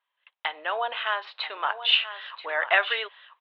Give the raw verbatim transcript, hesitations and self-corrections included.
And no one has too much, where every